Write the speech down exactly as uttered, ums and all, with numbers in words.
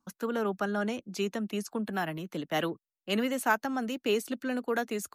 వస్తువుల రూపంలోనే జీతం తీసుకుంటున్నారని తెలిపారు. ఎనిమిది శాతం మంది పే స్లిప్లను కూడా తీసుకు